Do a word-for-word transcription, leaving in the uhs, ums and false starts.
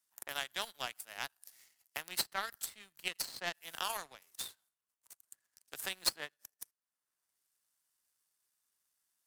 and I don't like that. And we start to get set in our ways. The things that